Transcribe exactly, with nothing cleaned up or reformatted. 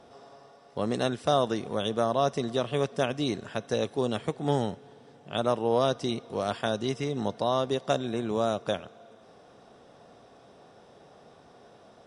ومن ألفاظ وعبارات الجرح والتعديل حتى يكون حكمه على الرواة وأحاديثهم مطابقا للواقع.